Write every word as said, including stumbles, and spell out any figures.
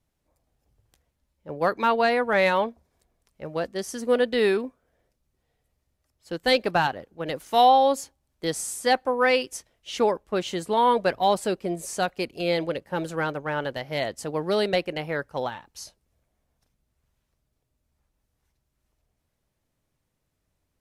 and work my way around. And what this is going to do, so think about it. When it falls, this separates, short pushes long, but also can suck it in when it comes around the round of the head. So we're really making the hair collapse.